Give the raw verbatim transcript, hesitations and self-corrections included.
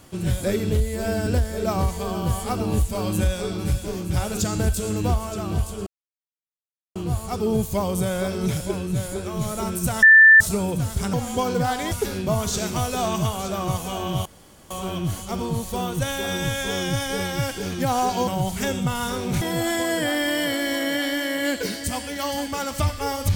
لیلی لیلا ابو فاضل پرچمتون بالا ابو فاضل دارد سخت رو دنبال بری باشه حالا حالا ابو فاضل یا روح من تا قیام فقط